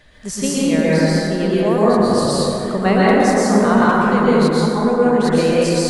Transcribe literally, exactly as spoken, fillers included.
The seniors, the informers, commanders, and officers,